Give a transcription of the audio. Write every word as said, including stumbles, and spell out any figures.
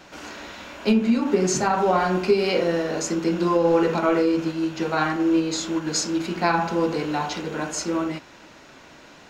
E in più pensavo anche, eh, sentendo le parole di Giovanni sul significato della celebrazione